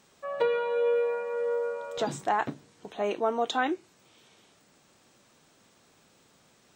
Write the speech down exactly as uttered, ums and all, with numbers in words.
Just that. We'll play it one more time.